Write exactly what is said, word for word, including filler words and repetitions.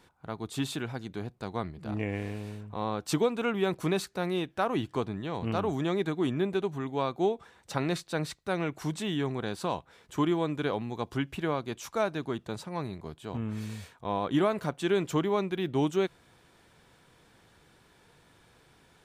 라고 지시를 하기도 했다고 합니다. 네. 어, 직원들을 위한 구내식당이 따로 있거든요. 음. 따로 운영이 되고 있는데도 불구하고 장례식장 식당을 굳이 이용을 해서 조리원들의 업무가 불필요하게 추가되고 있던 상황인 거죠. 음. 어, 이러한 갑질은 조리원들이 노조에